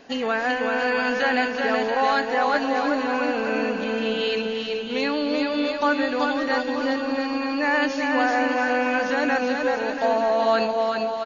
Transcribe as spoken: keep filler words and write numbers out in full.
وأنزل التوراة والإنجيل من قبل هدى للناس وأنزل الفرقان